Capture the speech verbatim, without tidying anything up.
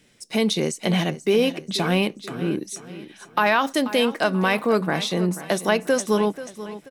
pinches and had a big, giant bruise. I often think of microaggressions as like those little